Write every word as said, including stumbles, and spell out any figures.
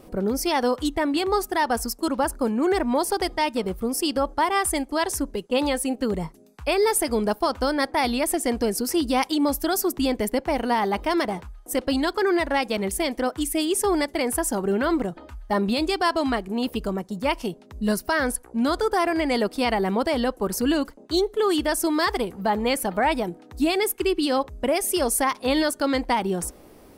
pronunciado y también mostraba sus curvas con un hermoso detalle de fruncido para acentuar su pequeña cintura. En la segunda foto, Natalia se sentó en su silla y mostró sus dientes de perla a la cámara. Se peinó con una raya en el centro y se hizo una trenza sobre un hombro. También llevaba un magnífico maquillaje. Los fans no dudaron en elogiar a la modelo por su look, incluida su madre, Vanessa Bryant, quien escribió "preciosa" en los comentarios.